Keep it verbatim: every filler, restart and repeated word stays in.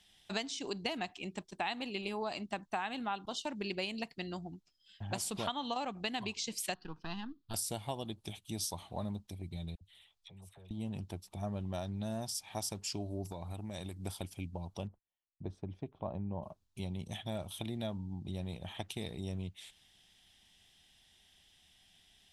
بانش قدامك، انت بتتعامل اللي هو انت بتتعامل مع البشر باللي باين لك منهم. بس هسا سبحان الله ربنا بيكشف ستره، فاهم؟ هسا هذا اللي بتحكيه صح وأنا متفق عليه، إنه فعليا أنت بتتعامل مع الناس حسب شو هو ظاهر، ما إلك دخل في الباطن. بس الفكرة إنه يعني إحنا خلينا يعني حكي يعني